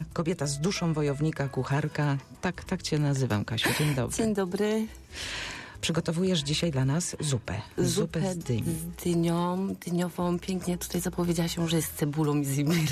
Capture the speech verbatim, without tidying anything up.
Kobieta z duszą wojownika, kucharka. Tak, tak cię nazywam, Kasiu. Dzień dobry. Dzień dobry. Przygotowujesz dzisiaj dla nas zupę. Zupę, zupę z dyni. z dynią, dyniową. Pięknie tutaj zapowiedziała się, że z cebulą i z imbirem.